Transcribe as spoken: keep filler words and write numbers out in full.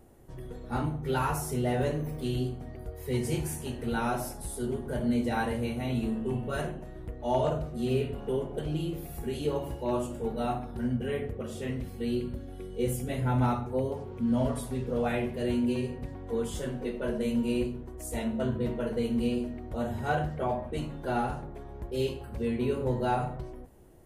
हम class eleventh की physics की क्लास शुरू करने जा रहे हैं यूट्यूब पर, और ये टोटली फ्री ऑफ कॉस्ट होगा, हंड्रेड परसेंट फ्री। इसमें हम आपको नोट्स भी प्रोवाइड करेंगे, क्वेश्चन पेपर देंगे, सैंपल पेपर देंगे, और हर टॉपिक का एक वीडियो होगा